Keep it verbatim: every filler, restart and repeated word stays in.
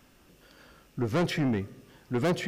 Le vingt-huit mai. Le vingt-huit